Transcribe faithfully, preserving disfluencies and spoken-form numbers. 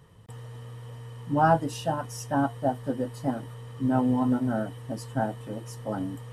Why the shots stopped after the tenth, no one on Earth has tried to explain.